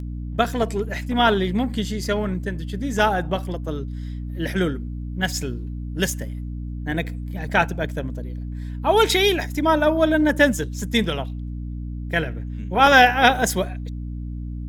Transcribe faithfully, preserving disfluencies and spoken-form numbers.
بخلط الاحتمال اللي ممكن شيء يسوون نينتندو كذي زائد بخلط الحلول نفس اللسته يعني انا كاتب اكثر من طريقه. اول شيء الاحتمال الاول انه تنزل ستين دولار كلعبه وهذا اسوأ